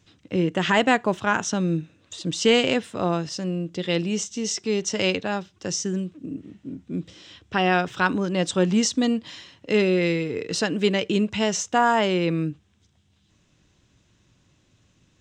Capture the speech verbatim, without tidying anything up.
Øh, da Heiberg går fra som, som chef, og sådan det realistiske teater, der siden peger frem mod naturalismen, øh, sådan vinder indpas, der... Øh,